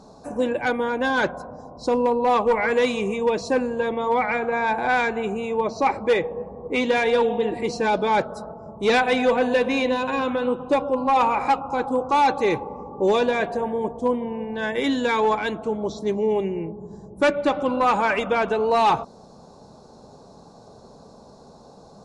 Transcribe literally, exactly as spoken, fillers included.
حفظ الأمانات صلى الله عليه وسلم وعلى آله وصحبه إلى يوم الحسابات. يا أيها الذين آمنوا اتقوا الله حق تقاته ولا تموتن إلا وأنتم مسلمون، فاتقوا الله عباد الله.